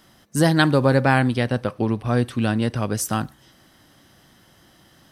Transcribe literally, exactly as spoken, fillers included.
ذهنم دوباره برمیگردد به غروب‌های طولانی تابستان.